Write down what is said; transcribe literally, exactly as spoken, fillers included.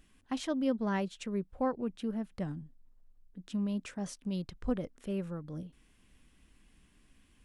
I shall be obliged to report what you have done, but you may trust me to put it favorably.